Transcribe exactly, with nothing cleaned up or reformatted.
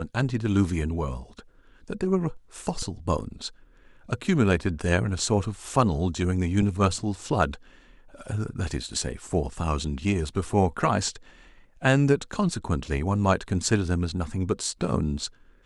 an antediluvian world, that they were fossil bones, accumulated there in a sort of funnel during the universal flood, uh, that is to say four thousand years before Christ, and that consequently one might consider them as nothing but stones,